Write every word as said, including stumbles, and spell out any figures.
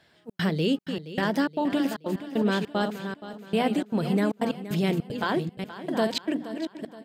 उहाँले राधा पौडेल फाउन्डेसन मार्फत न्यायाधिक महिनावारी अभियान नेपाल दक्षिण